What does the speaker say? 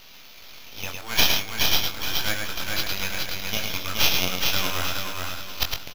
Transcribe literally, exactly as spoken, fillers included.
Я больше не буду